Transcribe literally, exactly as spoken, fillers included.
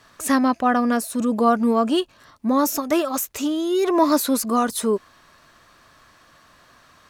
कक्षामा पढाउन सुरु गर्नुअघि म सधैँ अस्थिर महसुस गर्छु।